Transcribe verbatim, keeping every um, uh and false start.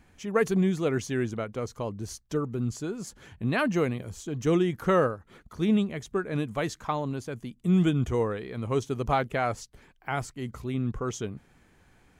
She writes a newsletter series about dust called Disturbances. And now joining us, Jolie Kerr, cleaning expert and advice columnist at The Inventory and the host of the podcast Ask a Clean Person.